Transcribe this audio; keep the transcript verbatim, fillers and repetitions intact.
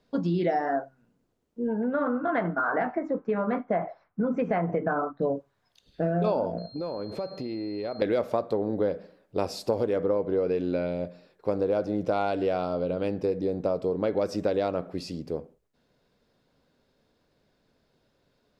devo dire, non, non è male, anche se ultimamente non si sente tanto. No, Eh, no, infatti, vabbè, lui ha fatto comunque la storia proprio del quando è arrivato in Italia, veramente è diventato ormai quasi italiano acquisito.